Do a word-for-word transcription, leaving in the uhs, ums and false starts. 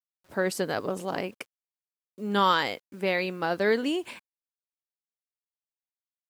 person that was like not very motherly.